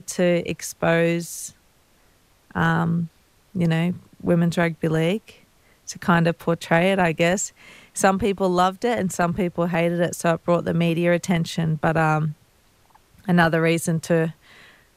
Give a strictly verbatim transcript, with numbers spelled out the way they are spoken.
to expose, um, you know, women's rugby league, to kind of portray it, I guess. Some people loved it and some people hated it, so it brought the media attention. But um, another reason to